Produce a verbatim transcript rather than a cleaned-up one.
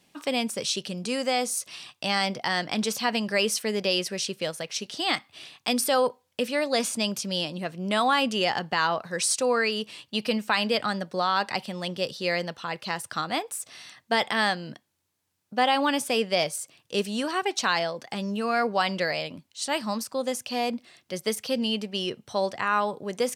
confidence that she can do this, and um, and just having grace for the days where she feels like she can't. And so if you're listening to me and you have no idea about her story, you can find it on the blog. I can link it here in the podcast comments. But um, but I want to say this. If you have a child and you're wondering, should I homeschool this kid? Does this kid need to be pulled out? Would this